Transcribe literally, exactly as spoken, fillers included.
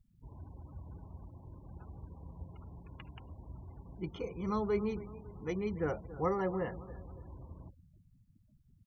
You can't, you know, they need, they need to, what do they win?